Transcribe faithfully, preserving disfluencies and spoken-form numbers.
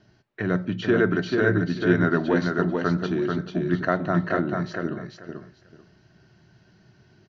È la più celebre serie di genere western francese pubblicata anche all'estero.